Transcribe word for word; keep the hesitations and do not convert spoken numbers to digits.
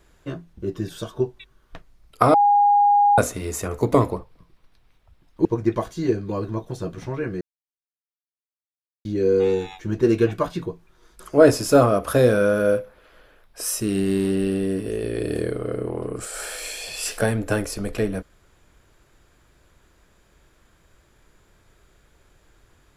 Hein, il était sous Sarko. Ah, c'est, c'est un copain, quoi. Au l'époque des partis, bon, avec Macron, ça a un peu changé, mais. Euh, tu mettais les gars du parti, quoi. Ouais, c'est ça. Après, euh, c'est. Euh, c'est quand même dingue, ce mec-là, il a.